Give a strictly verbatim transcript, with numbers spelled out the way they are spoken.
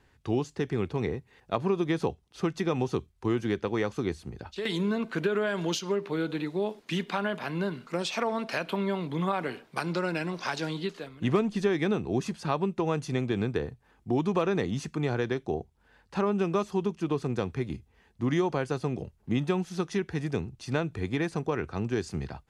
도스태핑을 통해 앞으로도 계속 솔직한 모습 보여주겠다고 약속했습니다. 제 있는 그대로의 모습을 보여드리고 비판을 받는 그런 새로운 대통령 문화를 만들어내는 과정이기 때문에 이번 기자회견은 오십사 분 동안 진행됐는데 모두 발언에 이십 분이 할애됐고 탈원전과 소득주도 성장 폐기, 누리호 발사 성공, 민정수석실 폐지 등 지난 백 일의 성과를 강조했습니다.